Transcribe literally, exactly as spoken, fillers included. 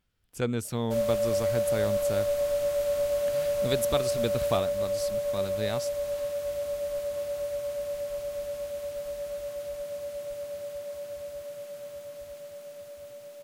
Ceny są bardzo zachęcające. No więc bardzo sobie to chwalę, bardzo sobie chwalę wyjazd.